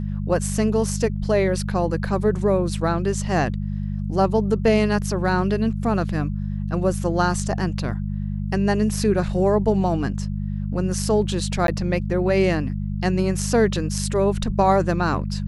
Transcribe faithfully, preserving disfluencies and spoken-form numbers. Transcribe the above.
what single-stick players call the covered rows round his head, leveled the bayonets around and in front of him, and was the last to enter. And then ensued a horrible moment, when the soldiers tried to make their way in, and the insurgents strove to bar them out.